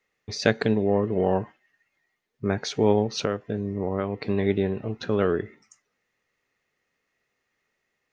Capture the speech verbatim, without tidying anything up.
During the Second World War, Maxwell served in the Royal Canadian Artillery.